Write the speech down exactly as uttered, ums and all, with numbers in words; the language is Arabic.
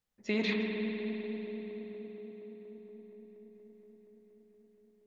كتير.